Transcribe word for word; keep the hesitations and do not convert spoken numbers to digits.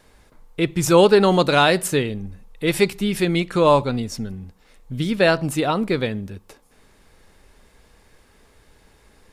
Episode Nummer dreizehn. Effektive Mikroorganismen. Wie werden sie angewendet?